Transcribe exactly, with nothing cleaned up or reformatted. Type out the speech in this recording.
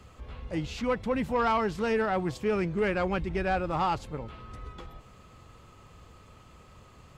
A short twenty-four hours later, I was feeling great. I wanted to get out of the hospital.